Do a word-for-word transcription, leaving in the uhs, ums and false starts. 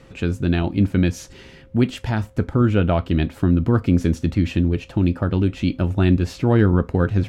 such as the now infamous Which Path to Persia document from the Brookings Institution, which Tony Cartalucci of Land Destroyer Report has